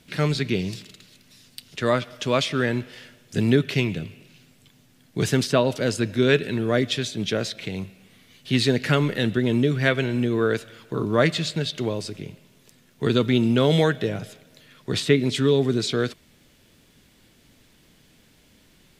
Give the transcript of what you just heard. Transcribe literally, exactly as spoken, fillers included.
comes again to, to usher in the new kingdom with himself as the good and righteous and just king. He's going to come and bring a new heaven and a new earth where righteousness dwells again, where there'll be no more death, where Satan's rule over this earth